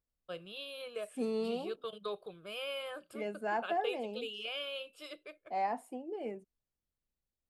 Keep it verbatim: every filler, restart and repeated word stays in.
planilha, Sim, digita um documento, atende exatamente. cliente. É assim mesmo.